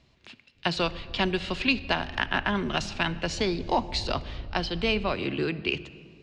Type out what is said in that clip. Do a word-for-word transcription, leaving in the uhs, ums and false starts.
Alltså, kan du förflytta andras fantasi också? Alltså, det var ju luddigt.